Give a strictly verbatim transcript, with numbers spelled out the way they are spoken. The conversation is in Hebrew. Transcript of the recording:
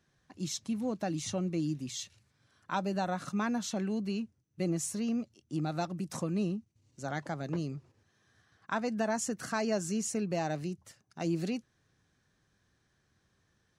השכיבו אותה לישון ביידיש. עבד הרחמן השלודי, בן עשרים עם עבר ביטחוני, זרק אבנים. עבד דרס את חיה זיסל בערבית, העברית